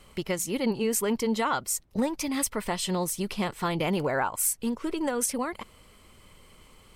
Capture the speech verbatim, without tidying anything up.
Because you didn't use LinkedIn Jobs. LinkedIn has professionals you can't find anywhere else, including those who aren't...